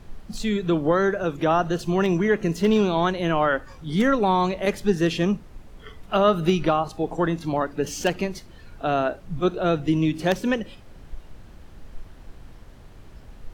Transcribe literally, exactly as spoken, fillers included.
to the Word of God this morning. We are continuing on in our year-long exposition of the Gospel according to Mark, the second uh, book of the New Testament.